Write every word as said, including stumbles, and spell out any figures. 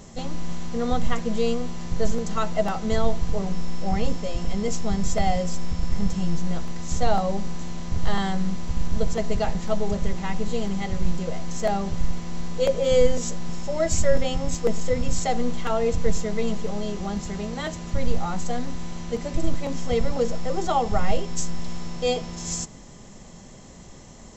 The normal packaging doesn't talk about milk or, or anything, and this one says contains milk. So, um, looks like they got in trouble with their packaging and they had to redo it. So, it is four servings with thirty-seven calories per serving if you only eat one serving. That's pretty awesome. The cookies and cream flavor was, it was all right. It's